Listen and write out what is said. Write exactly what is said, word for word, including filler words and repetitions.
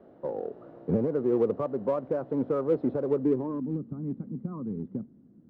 In an interview with the Public Broadcasting Service, he said it would be horrible if tiny technicalities kept